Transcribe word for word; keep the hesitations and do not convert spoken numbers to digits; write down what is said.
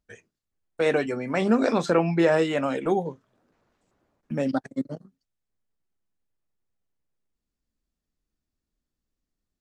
Pero yo me imagino que no será un viaje lleno de lujo. Me imagino.